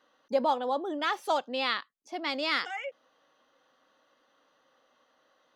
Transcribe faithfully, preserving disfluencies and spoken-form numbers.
อย่าบอกนะว่ามึงหน้าสดเนี่ยใช่ไหมเนี่ย